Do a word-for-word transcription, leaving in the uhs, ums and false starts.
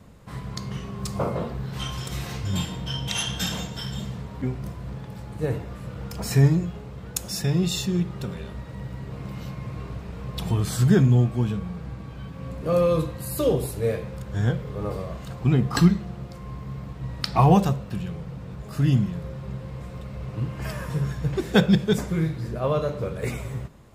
で先先週行ったかや。これすげえ濃厚じゃん。ああ、そうですね。え？なんかこれクリ泡立ってるじゃん。クリーミーな。泡立ってはない。